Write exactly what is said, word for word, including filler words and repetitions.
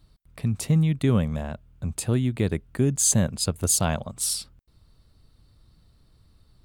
Continue doing that until you get a good sense of the silence.